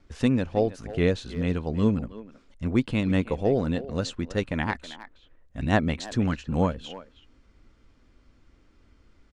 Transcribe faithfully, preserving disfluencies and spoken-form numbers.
The thing that holds the gas is made of aluminum, and we can't make a hole in it unless we take an axe, and that makes too much noise.